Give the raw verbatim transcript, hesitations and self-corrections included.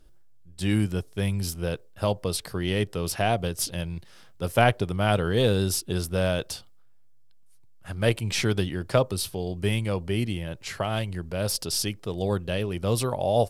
do the things that help us create those habits. And the fact of the matter is, is that making sure that your cup is full, being obedient, trying your best to seek the Lord daily, those are all